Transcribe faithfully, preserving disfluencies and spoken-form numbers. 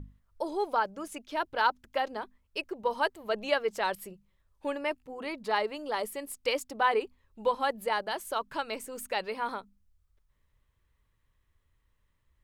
ਉਹ ਵਾਧੂ ਸਿੱਖਿਆ ਪ੍ਰਾਪਤ ਕਰਨਾ ਇੱਕ ਬਹੁਤ ਵਧੀਆ ਵਿਚਾਰ ਸੀ! ਹੁਣ ਮੈਂ ਪੂਰੇ ਡਰਾਈਵਿੰਗ ਲਾਇਸੈਂਸ ਟੈਸਟ ਬਾਰੇ ਬਹੁਤ ਜ਼ਿਆਦਾ ਸੌਖਾ ਮਹਿਸੂਸ ਕਰ ਰਿਹਾ ਹਾਂ।